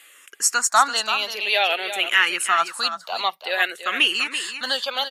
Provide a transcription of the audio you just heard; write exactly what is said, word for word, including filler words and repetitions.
Största anledningen till att göra någonting är ju för att skydda Matti och hennes familj. Men nu kan man